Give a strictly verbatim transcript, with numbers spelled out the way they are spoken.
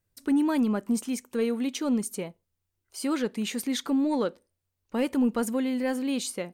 с пониманием отнеслись к твоей увлеченности. Все же ты еще слишком молод, поэтому и позволили развлечься.